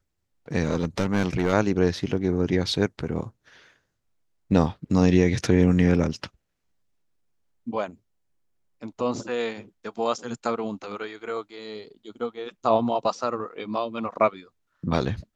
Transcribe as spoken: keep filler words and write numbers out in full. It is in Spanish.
eh, adelantarme al rival y predecir lo que podría hacer, pero no, no diría que estoy en un nivel alto. Bueno, entonces te puedo hacer esta pregunta, pero yo creo que, yo creo que esta vamos a pasar eh, más o menos rápido. Vale.